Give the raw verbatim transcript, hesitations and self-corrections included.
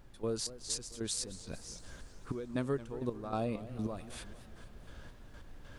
It was Sister Cynthia, who had never told a lie in her life.